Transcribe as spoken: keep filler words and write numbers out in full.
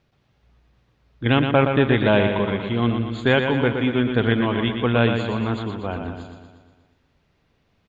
Gran parte de la ecorregión se ha convertido en terreno agrícola y zonas urbanas.